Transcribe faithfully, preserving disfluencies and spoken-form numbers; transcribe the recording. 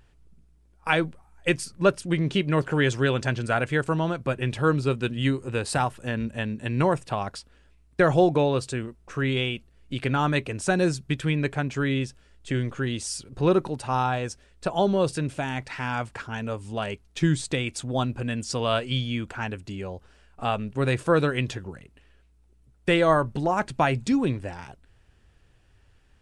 I it's let's we can keep North Korea's real intentions out of here for a moment, but in terms of the U, the South and, and, and North talks, their whole goal is to create economic incentives between the countries, to increase political ties, to almost, in fact, have kind of like two states, one peninsula, E U kind of deal, um, where they further integrate. They are blocked by doing that